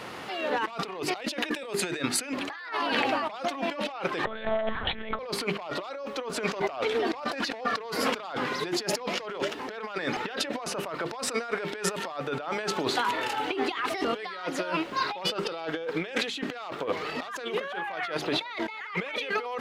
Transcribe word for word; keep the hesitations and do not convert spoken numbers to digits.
Patru roți. Aici câte roți vedem? Sunt? Patru pe o parte. Acolo sunt patru. Are opt roți în total. Toate ce opt roți trag. Deci este opt ori opt. Permanent. Ea ce poate să facă? Poate să meargă pe zăpadă, da? Mi-ai spus. Pe gheață. Pe gheață. Poate să tragă. Merge și pe apă. Asta e lucrul ce îl face ea special. Merge pe